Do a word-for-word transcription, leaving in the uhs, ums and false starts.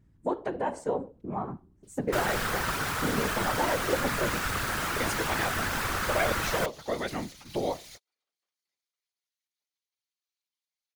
Вот тогда все собирается. Мне помогает, я подходит. В принципе, понятно. Давай вот еще вот такой возьмем до.